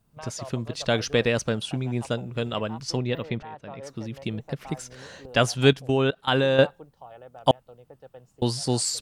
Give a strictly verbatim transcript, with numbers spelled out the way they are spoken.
dass die fünfundvierzig Tage später erst beim Streamingdienst landen können, aber Sony hat auf jeden Fall jetzt ein Exklusivdeal mit Netflix. Das wird wohl alle so, so